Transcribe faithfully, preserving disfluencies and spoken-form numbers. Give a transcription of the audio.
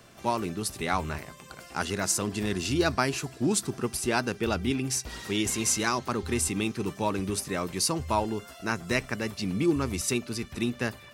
polo industrial na época. A geração de energia a baixo custo propiciada pela Billings foi essencial para o crescimento do polo industrial de São Paulo na década de mil novecentos e trinta